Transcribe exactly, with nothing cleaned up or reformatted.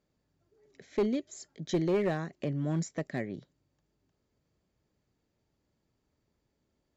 Philips Gilera en Monster Curry.